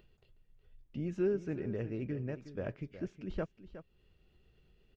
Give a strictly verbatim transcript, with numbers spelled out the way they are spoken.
Diese sind in der Regel Netzwerke christlicher